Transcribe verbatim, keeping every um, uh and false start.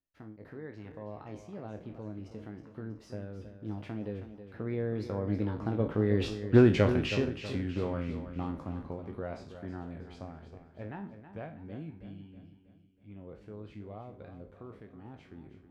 from a career example, I see a lot of people in these different groups of, you know, alternative careers or maybe non-clinical careers really jumping ship to going non-clinical. The grass is greener on the other side, and that that may be, you know, what fills you up and the perfect match for you.